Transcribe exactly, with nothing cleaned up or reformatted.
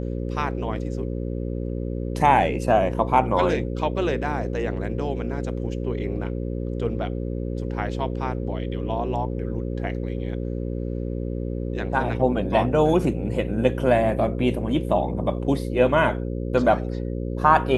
พลาดน้อยที่สุดใช่ใช่เขาพลาดน้อยเขาก็เลยได้แต่อย่างแลนโดมันน่าจะพุชตัวเองหนักจนแบบสุดท้ายชอบพลาดบ่อยเดี๋ยวล้อล็อกเดี๋ยวหลุดแทร็กอะไรเงี้ยอย่างใช่ผมเหมือนแลนโดถึงเห็นเลคแคลร์ตอนปีสองพันยี่สิบสองครับแบบพุชเยอะมากจนแบบพลาดเอ